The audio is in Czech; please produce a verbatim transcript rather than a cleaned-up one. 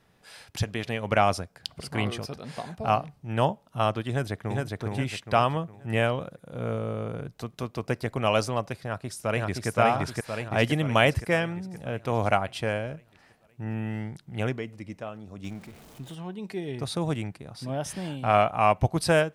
předběžný obrázek, screenshot. A, no, a to ti hned řeknu. Hned řeknu Totiž řeknu, tam řeknu. měl, uh, to, to, to teď jako nalezl na těch nějakých starých disketách disketách a jediným majetkem toho hráče Mm, měly být digitální hodinky. No to jsou hodinky. To jsou hodinky asi. No jasný. A, a pokud se